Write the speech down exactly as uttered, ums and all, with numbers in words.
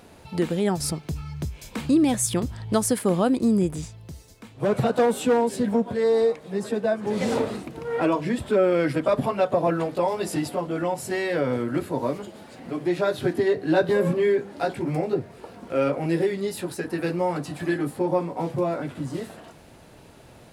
de Briançon. Immersion dans ce forum inédit. Votre attention, s'il vous plaît, messieurs, dames, bonjour. Alors juste, euh, je ne vais pas prendre la parole longtemps, mais c'est histoire de lancer euh, le forum. Donc déjà, souhaiter la bienvenue à tout le monde. Euh, on est réunis sur cet événement intitulé le Forum Emploi Inclusif.